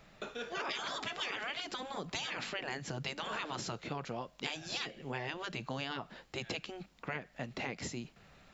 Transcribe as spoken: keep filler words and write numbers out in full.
A lot of people I really don't know. They are freelancer. They don't have a secure job. And yet, wherever they're going out, they're taking Grab and taxi.